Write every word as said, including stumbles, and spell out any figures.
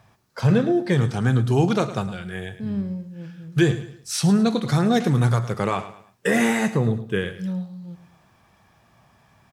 金儲けのための道具だったんだよね、うんうんうん、でそんなこと考えてもなかったからえーと思って、うん、